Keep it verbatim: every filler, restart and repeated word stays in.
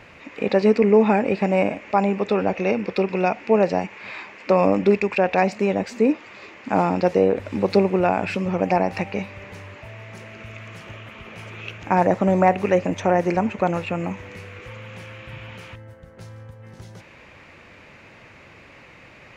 এটা যেহেতু লোহার, এখানে পানির বোতল রাখলে বোতলগুলা পড়ে যায়, তো দুই টুকরা টাইলস দিয়ে রাখছি যাতে বোতলগুলা সুন্দরভাবে দাঁড়ায় থাকে। আর এখন ওই ম্যাটগুলো এখানে ছড়াই দিলাম শুকানোর জন্য।